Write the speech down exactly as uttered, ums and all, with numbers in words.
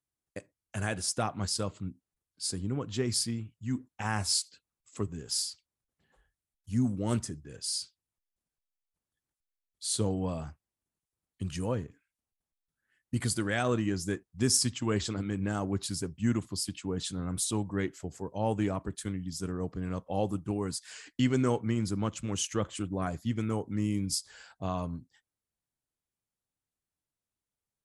And I had to stop myself and say, you know what, J C, you asked for this. You wanted this. So uh, enjoy it. Because the reality is that this situation I'm in now, which is a beautiful situation, and I'm so grateful for all the opportunities that are opening up, all the doors, even though it means a much more structured life, even though it means um,